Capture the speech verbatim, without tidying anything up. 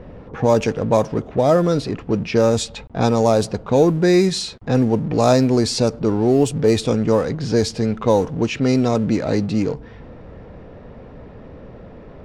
project about requirements, it would just analyze the code base and would blindly set the rules based on your existing code, which may not be ideal.